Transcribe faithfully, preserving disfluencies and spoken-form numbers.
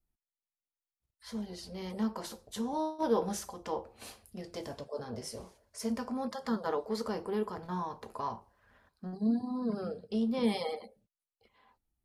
そうですね。なんかそちょうど息子と言ってたとこなんですよ。洗濯物畳んだらお小遣いくれるかなとか。うーん、いいね。